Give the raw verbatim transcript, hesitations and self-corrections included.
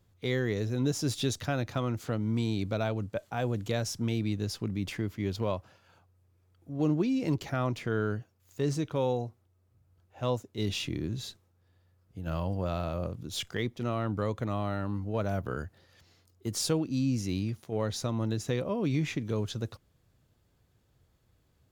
areas, and this is just kind of coming from me, but I would I would guess maybe this would be true for you as well. When we encounter physical health issues, you know, uh, scraped an arm, broken arm, whatever, it's so easy for someone to say, oh, you should go to the